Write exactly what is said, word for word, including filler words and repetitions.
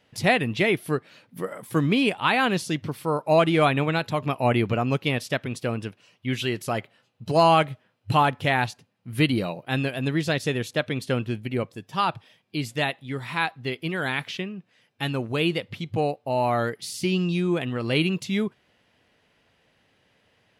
Ted and Jay, for, for for me, I honestly prefer audio. I know we're not talking about audio, but I'm looking at stepping stones of usually it's like blog, podcast, video. And the and the reason I say they're stepping stones with video up at the top is that you're ha- the interaction and the way that people are seeing you and relating to you.